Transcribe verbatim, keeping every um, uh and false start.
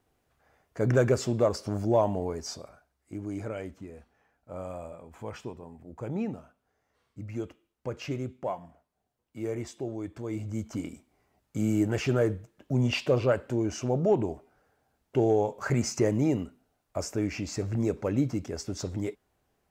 когда государство вламывается, и вы играете э, во что там, у камина, и бьет по черепам, и арестовывает твоих детей, и начинает уничтожать твою свободу, то христианин, остающийся вне политики, остается вне